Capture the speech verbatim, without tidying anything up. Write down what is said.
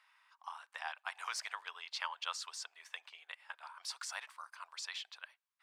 uh, that I know is going to really challenge us with some new thinking, and uh, I'm so excited for our conversation today.